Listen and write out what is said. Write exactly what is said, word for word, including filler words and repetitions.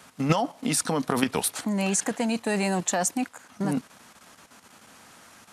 но искаме правителство. Не искате нито един участник?